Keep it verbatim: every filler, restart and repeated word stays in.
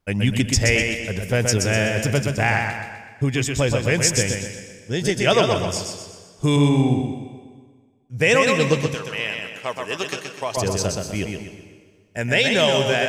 and you, and you could take, take a defensive end, a defensive back who just, who just plays off instinct. instinct. Then you take the other ones who they don't even look at their man cover. They look across the other side of the field. And they know that